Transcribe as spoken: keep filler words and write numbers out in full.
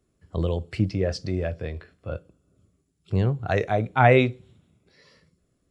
a little P T S D, I think. But, you know, I, I, I